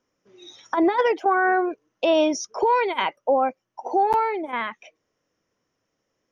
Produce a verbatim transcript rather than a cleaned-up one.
Another term is Cornac or Cornac.